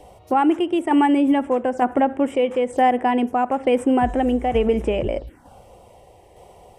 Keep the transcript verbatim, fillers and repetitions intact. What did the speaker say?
వామికి సంబంధించిన ఫొటోస్ అప్పుడప్పుడు షేర్ చేస్తారు, కానీ పాప ఫేస్ని మాత్రం ఇంకా రివీల్ చేయలేదు.